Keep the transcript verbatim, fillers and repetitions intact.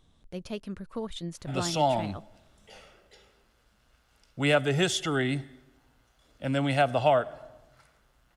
They've taken precautions to blind the trail. We have the history, and then we have the heart.